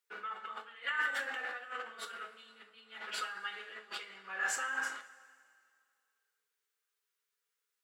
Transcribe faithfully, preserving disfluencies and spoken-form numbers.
Más, más vulnerables al calor, como son los niños, niñas, personas mayores, mujeres embarazadas.